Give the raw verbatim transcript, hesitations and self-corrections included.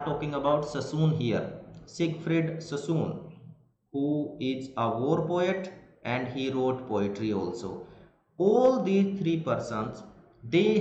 talking about Sassoon here. Siegfried Sassoon, who is a war poet and he wrote poetry also. All these three persons, they